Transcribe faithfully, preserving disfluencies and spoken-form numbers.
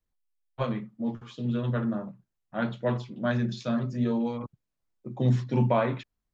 hobby. Como eu costumo dizer, eu não perde nada. Há desportos mais interessantes e eu, uh, como futuro pai,